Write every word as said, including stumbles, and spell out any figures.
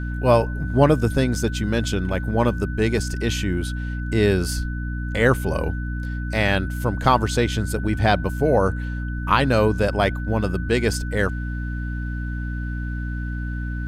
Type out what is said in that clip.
Well, one of the things that you mentioned, like one of the biggest issues is airflow. And from conversations that we've had before, I know that like one of the biggest air